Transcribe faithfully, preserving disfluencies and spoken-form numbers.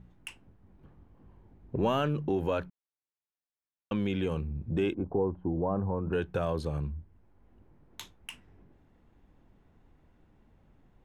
one over one million they equal to one hundred thousand.